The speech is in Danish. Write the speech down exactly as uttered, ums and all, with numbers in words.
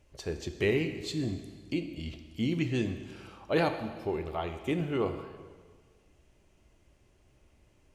taget tilbage i tiden, ind i evigheden, og jeg har budt på en række genhør